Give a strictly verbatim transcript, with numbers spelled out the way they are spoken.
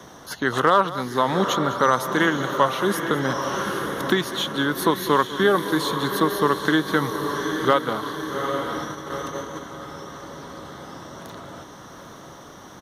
граждан, замученных и расстрелянных фашистами в тысяча девятьсот сорок первом — тысяча девятьсот сорок третьем годах.